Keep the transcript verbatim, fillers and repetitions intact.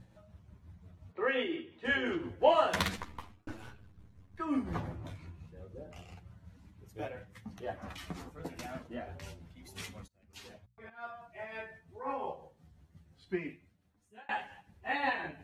Three, two, one. Go. It's better. Yeah. Further down. Yeah. Keeps it more stable. Yeah. Up and roll. Speed. Set and